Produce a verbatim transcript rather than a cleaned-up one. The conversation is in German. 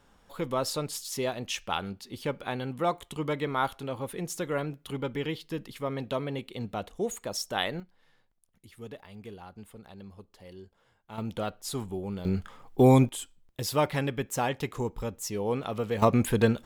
war sonst sehr entspannt. Ich habe einen Vlog drüber gemacht und auch auf Instagram drüber berichtet. Ich war mit Dominik in Bad Hofgastein. Ich wurde eingeladen von einem Hotel, ähm, dort zu wohnen. Und es war keine bezahlte Kooperation, aber wir haben für den